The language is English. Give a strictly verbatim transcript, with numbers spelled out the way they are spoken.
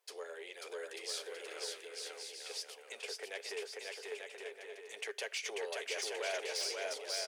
where, you know, there are these sort of just interconnected, intertextual, I guess, webs.